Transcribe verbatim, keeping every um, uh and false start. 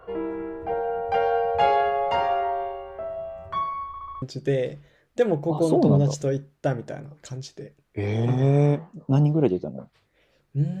感じで、でも高あ、校のそう友なんだ。達と行ったみたいな感じで。ええ何人ぐらいでいたの？うん